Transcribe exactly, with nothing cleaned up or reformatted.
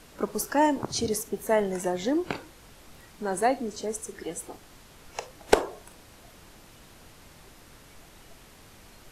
пропускаем через специальный зажим на задней части кресла.